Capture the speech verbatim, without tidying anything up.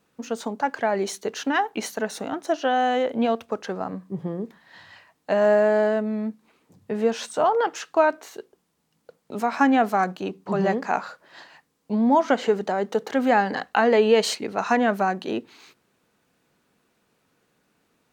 że są tak realistyczne i stresujące, że nie odpoczywam. Mhm. Ym, wiesz co, na przykład wahania wagi po mhm. lekach może się wydawać to trywialne, ale jeśli wahania wagi